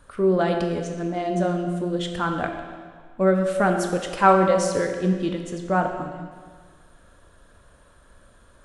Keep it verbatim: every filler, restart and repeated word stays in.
cruel ideas of a man's own foolish conduct, or of affronts which cowardice or impudence has brought upon him.